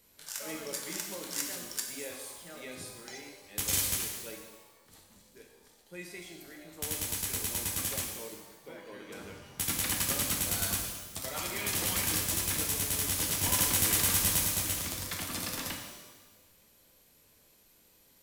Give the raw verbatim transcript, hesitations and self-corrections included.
I mean, but Beast Mode uses D S, D S three, and it's like, the PlayStation three controllers don't go, don't go together. But I'm getting one